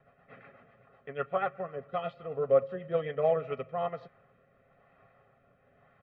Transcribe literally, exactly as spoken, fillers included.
In their platform, they've costed over about three billion dollars worth of promises.